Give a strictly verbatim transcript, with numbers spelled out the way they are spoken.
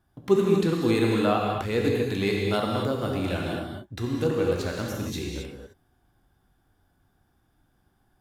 മുപ്പത് മീറ്റർ ഉയരമുള്ള ഭേദഘട്ടിലെ നർമ്മദ നദിയിലാണ് ധുന്ദർ വെള്ളച്ചാട്ടം സ്ഥിതി ചെയ്യുന്നത്.